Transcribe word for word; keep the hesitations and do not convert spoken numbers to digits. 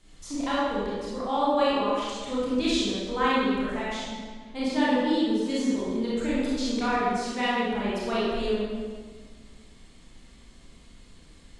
and outbuildings were all whitewashed to a condition of blinding perfection, and not a weed was visible in the prim kitchen garden surrounded by its white paling.